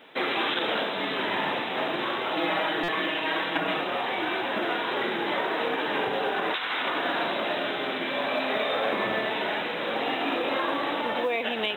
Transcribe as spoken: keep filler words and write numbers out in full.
This is where he makes